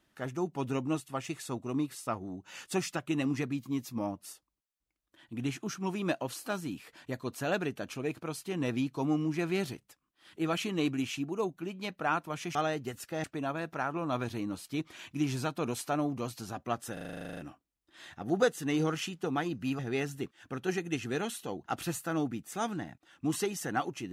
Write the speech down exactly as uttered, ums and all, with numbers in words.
každou podrobnost vašich soukromých vztahů, což taky nemůže být nic moc. Když už mluvíme o vztazích, jako celebrita člověk prostě neví, komu může věřit. I vaši nejbližší budou klidně prát vaše šalé dětské špinavé prádlo na veřejnosti, když za to dostanou dost zaplaceno. A vůbec nejhorší to mají bývat hvězdy, protože když vyrostou a přestanou být slavné, musí se naučit